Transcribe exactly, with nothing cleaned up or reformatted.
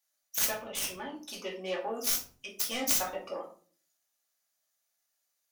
Sur le chemin qui devenait rose, Étienne s'arrêta.